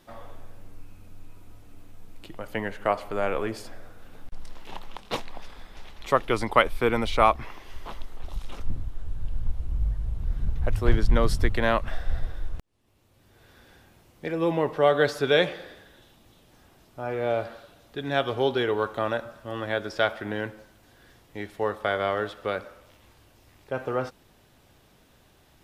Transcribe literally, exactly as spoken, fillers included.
Keep my fingers crossed for that at least. Truck doesn't quite fit in the shop. Had to leave his nose sticking out. Made a little more progress today. I uh, didn't have the whole day to work on it. I only had this afternoon, maybe four or five hours, but got the rest.